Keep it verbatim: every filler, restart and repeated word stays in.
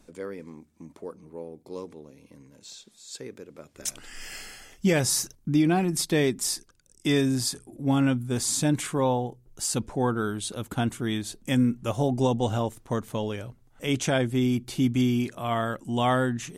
a very im- important role globally in this. Say a bit about that. Yes, the United States is one of the central supporters of countries in the whole global health portfolio. H I V, T B are large